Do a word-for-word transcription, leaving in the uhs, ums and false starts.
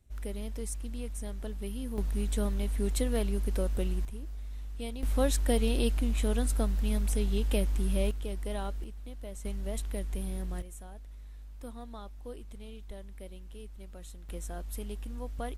करें तो इसकी भी एग्जांपल वही होगी जो हमने फ्यूचर वैल्यू के तौर पर ली थी। यानी फ़र्ज़ करें एक इंश्योरेंस कंपनी हमसे ये कहती है कि अगर आप इतने पैसे इन्वेस्ट करते हैं हमारे साथ तो हम आपको इतने रिटर्न करेंगे इतने परसेंट के हिसाब से, लेकिन वो पर